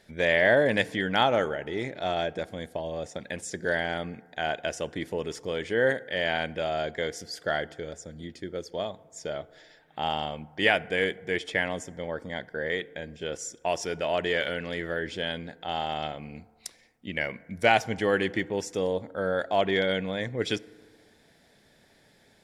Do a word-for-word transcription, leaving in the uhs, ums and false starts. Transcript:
there. And if you're not already, uh, definitely follow us on Instagram at S L P Full Disclosure, and uh, go subscribe to us on YouTube as well. So, um, but yeah, th- those channels have been working out great. And just also the audio only version, um, you know, vast majority of people still are audio only, which is